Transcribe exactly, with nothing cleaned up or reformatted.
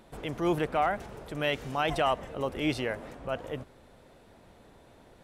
Improve the car to make my job a lot easier, but it